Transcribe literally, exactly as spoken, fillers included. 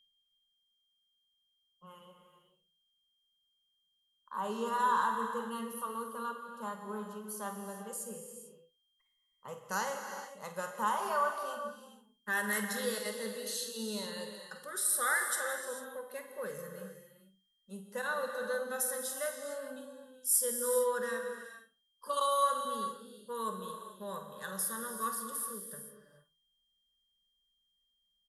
É. Aí a, a veterinária falou que, ela, que a gordinha precisava emagrecer. Aí tá, agora tá eu aqui. Tá na dieta, bichinha. Por sorte, ela come qualquer coisa, né? Então, eu tô dando bastante legume, cenoura. Come, come, come. Ela só não gosta de fruta.